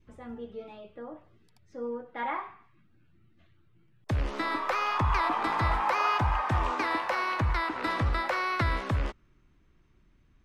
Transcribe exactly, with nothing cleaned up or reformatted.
Isang video na ito. So, tara!